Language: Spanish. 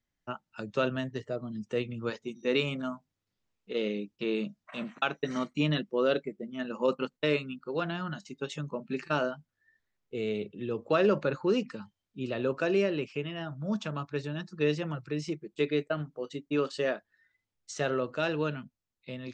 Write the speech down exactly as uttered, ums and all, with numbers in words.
actualmente está con el técnico este interino, eh, que en parte no tiene el poder que tenían los otros técnicos. Bueno, es una situación complicada, eh, lo cual lo perjudica, y la localidad le genera mucha más presión. Esto que decíamos al principio, che, que tan positivo sea ser local. Bueno, en el